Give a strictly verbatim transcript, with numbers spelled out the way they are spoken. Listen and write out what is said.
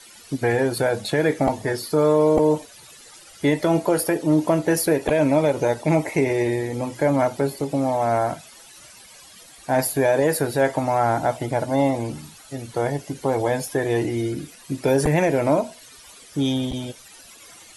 Ve, o sea, chévere, como que esto tiene todo un, coste, un contexto detrás, ¿no? La verdad, como que nunca me ha puesto como a, a estudiar eso, o sea, como a, a fijarme en, en todo ese tipo de western y, y todo ese género, ¿no? Y